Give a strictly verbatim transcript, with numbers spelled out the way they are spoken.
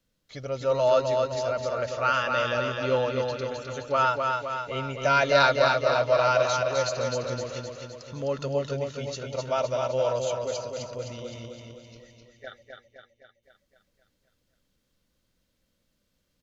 idrogeologico, ci sarebbero le frane, le alluvioni, tutte queste cose qua, e in Italia, guarda, lavorare su questo è molto difficile, molto molto difficile trovare lavoro su questo tipo di